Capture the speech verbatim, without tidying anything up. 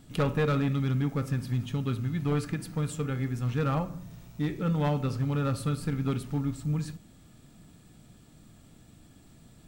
que altera a Lei número mil quatrocentos e vinte e um, dois mil e dois, que dispõe sobre a revisão geral e anual das remunerações dos servidores públicos municipais.